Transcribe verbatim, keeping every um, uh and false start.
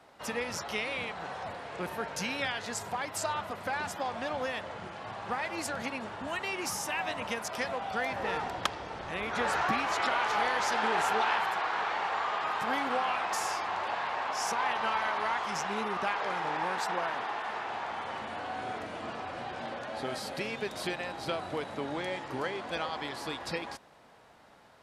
Today's game, but for Diaz, just fights off a fastball middle in. Righties are hitting one eighty-seven against Kendall Graveman, and he just beats Josh Harrison to his left. Three walks. Sayonara. Rockies needed that one in the worst way. So Stevenson ends up with the win. Graveman obviously takes